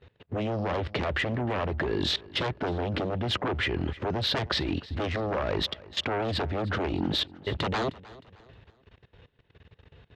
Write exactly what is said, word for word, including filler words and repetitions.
Real-life captioned eroticas. Check the link in the description for the sexy, visualized stories of your dreams. To date,